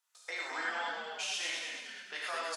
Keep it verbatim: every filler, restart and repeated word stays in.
a real shame, because